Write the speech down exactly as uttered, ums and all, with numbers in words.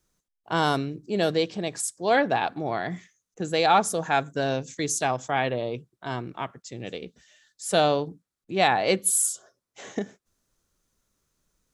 um, you know, they can explore that more because they also have the Freestyle Friday um, opportunity. So yeah, it's